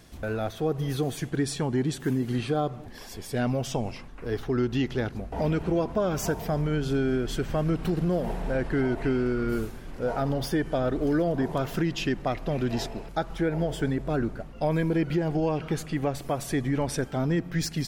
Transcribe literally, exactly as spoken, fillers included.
La soi-disant suppression des risques négligeables, c'est, c'est un mensonge, il faut le dire clairement. On ne croit pas à cette fameuse, ce fameux tournant que, que, euh, annoncé par Hollande et par Fritsch et par tant de discours. Actuellement, ce n'est pas le cas. On aimerait bien voir qu'est-ce qui va se passer durant cette année, puisqu'il